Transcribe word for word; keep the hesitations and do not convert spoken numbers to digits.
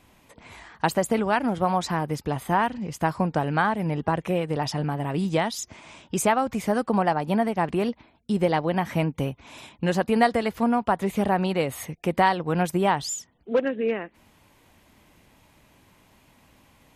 Hasta este lugar nos vamos a desplazar. Está junto al mar, en el Parque de las Almadrabillas, y se ha bautizado como la Ballena de Gabriel y de la Buena Gente. Nos atiende al teléfono Patricia Ramírez. ¿Qué tal? Buenos días. Buenos días.